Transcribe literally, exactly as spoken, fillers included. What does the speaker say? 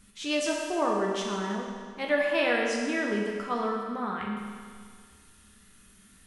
She is a forward child, and her hair is nearly the color of mine.